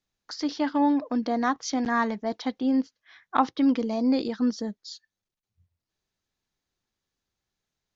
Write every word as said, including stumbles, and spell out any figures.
Flugsicherung und der Nationale Wetterdienst auf dem Gelände ihren Sitz.